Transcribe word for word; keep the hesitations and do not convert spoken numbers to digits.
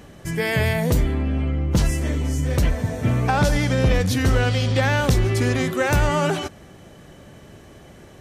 Scared. I'll even let you run me down to the ground.